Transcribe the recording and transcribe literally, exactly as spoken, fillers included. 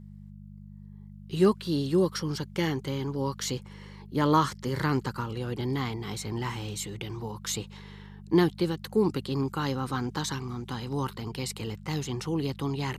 Joki juoksunsa käänteen vuoksi ja Lahti rantakallioiden näennäisen läheisyyden vuoksi näyttivät kumpikin kaivavan Tasangon tai vuorten keskelle täysin suljetun järven.